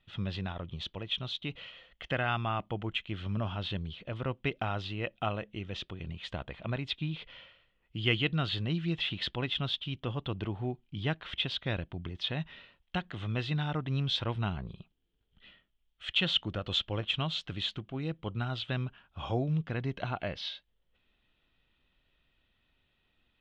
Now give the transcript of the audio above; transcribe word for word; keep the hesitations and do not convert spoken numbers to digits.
v mezinárodní společnosti, která má pobočky v mnoha zemích Evropy, Asie, ale i ve Spojených státech amerických, je jedna z největších společností tohoto druhu jak v České republice, tak v mezinárodním srovnání. V Česku tato společnost vystupuje pod názvem Home Credit A S.